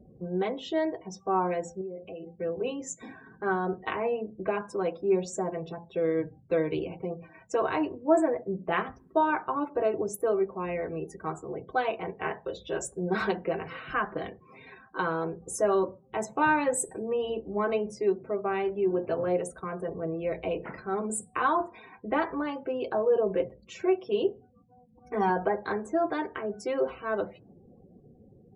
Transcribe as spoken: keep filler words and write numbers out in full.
mentioned as far as year eight release. Um, I got to like year seven, chapter thirty, I think. So I wasn't that far off, but it would still require me to constantly play, and that was just not gonna happen. Um, so as far as me wanting to provide you with the latest content when year eight comes out, that might be a little bit tricky, uh, but until then I do have a few